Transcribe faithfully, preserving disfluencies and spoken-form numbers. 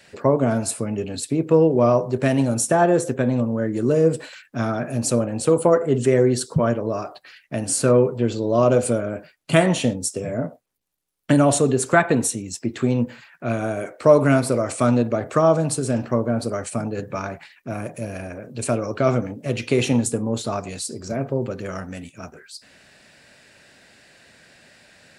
programs for Indigenous people. Well, depending on status, depending on where you live, uh, and so on and so forth, it varies quite a lot. And so there's a lot of uh, tensions there, and also discrepancies between uh, programs that are funded by provinces and programs that are funded by uh, uh, the federal government. Education is the most obvious example, but there are many others.